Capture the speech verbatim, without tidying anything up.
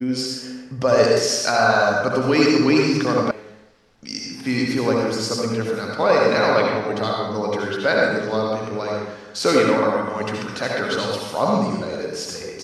but uh, but the way the way he's gone about, you feel like there's something different at play. And now, like when we're talking about military spending, there's a lot of people like, so you know, are we going to protect ourselves from the United States?